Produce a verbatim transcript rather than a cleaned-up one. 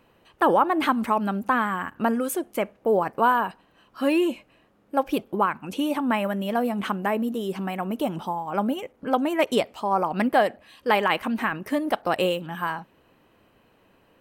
แต่ว่ามันทำพร้อมน้ำตามันรู้สึกเจ็บปวดว่าเฮ้ยเราผิดหวังที่ทำไมวันนี้เรายังทำได้ไม่ดีทำไมเราไม่เก่งพอเราไม่เราไม่ละเอียดพอหรอมันเกิดหลายๆคำถามขึ้นกับตัวเองนะคะ